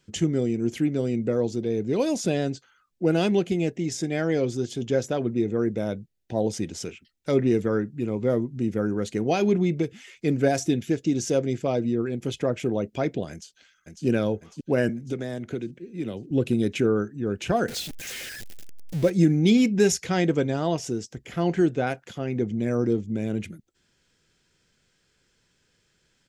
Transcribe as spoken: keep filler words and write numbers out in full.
two million or three million barrels a day of the oil sands, when I'm looking at these scenarios that suggest that would be a very bad policy decision. That would be a very, you know, that would be very risky. Why would we be, invest in fifty to seventy-five year infrastructure like pipelines, you know, when demand could, you know, looking at your, your charts. But you need this kind of analysis to counter that kind of narrative management.